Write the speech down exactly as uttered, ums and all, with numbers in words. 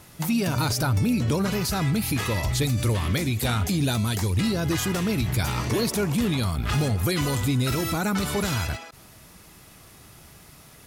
Vía hasta mil dólares a México, Centroamérica y la mayoría de Sudamérica. Western Union. Movemos dinero para mejorar.